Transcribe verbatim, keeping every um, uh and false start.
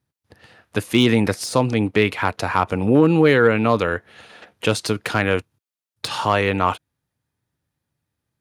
the feeling that something big had to happen one way or another just to kind of tie a knot.